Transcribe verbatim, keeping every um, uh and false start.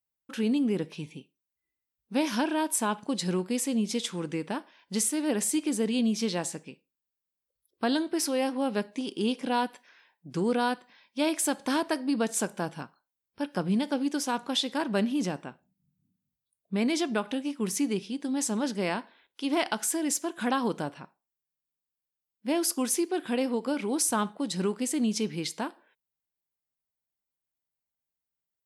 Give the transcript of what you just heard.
Training दे रखी थी। वह हर रात सांप को झरोके से नीचे छोड़ देता जिससे वह रस्सी के जरिए नीचे जा सके। पलंग पे सोया हुआ व्यक्ति एक रात, दो रात या एक सप्ताह तक भी बच सकता था, पर कभी ना कभी तो सांप का शिकार बन ही जाता। मैंने जब डॉक्टर की कुर्सी देखी तो मैं समझ गया कि वह अक्सर इस पर खड़ा होता था। वह उस कुर्सी पर खड़े होकर रोज सांप को झरोके से नीचे भेजता